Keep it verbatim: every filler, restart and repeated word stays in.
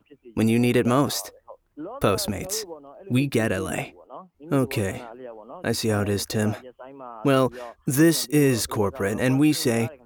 when you need it most. Postmates. We get L A. Okay. I see how it is, Tim. Well, this is corporate, and we say,